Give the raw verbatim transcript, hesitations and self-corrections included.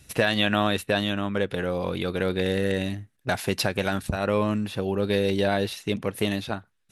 Este año no, este año no, hombre, pero yo creo que la fecha que lanzaron seguro que ya es cien por ciento esa.